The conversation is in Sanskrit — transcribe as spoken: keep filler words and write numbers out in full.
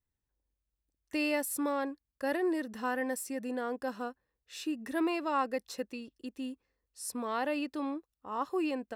ते अस्मान् करनिर्धारणस्य दिनाङ्कः शीघ्रमेव आगच्छति इति स्मारयितुम् आहूयन्त।